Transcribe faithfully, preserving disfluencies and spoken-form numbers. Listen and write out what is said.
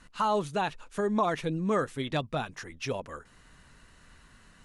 How's that for Martin Murphy, the Bantry jobber?